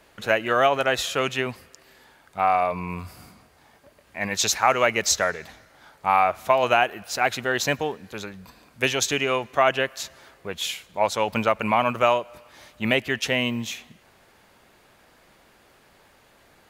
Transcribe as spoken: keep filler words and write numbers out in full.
to that U R L that I showed you. Um, and it's just how do I get started? Uh, follow that. It's actually very simple. There's a Visual Studio project, which also opens up in MonoDevelop. You make your change.